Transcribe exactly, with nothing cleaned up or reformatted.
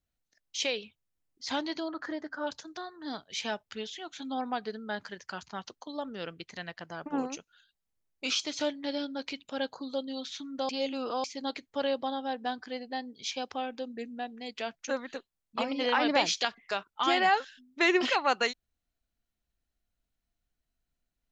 Şey, sen dedi onu kredi kartından mı şey yapıyorsun yoksa normal dedim ben kredi kartını artık kullanmıyorum bitirene kadar Hı. borcu. İşte sen neden nakit para kullanıyorsun da geliyor. "Aa, işte nakit parayı bana ver ben krediden şey yapardım bilmem ne cart curt." Tabii tabii. Yemin Ay, ederim aynı ben. beş dakika. Aynen. Kerem benim kafada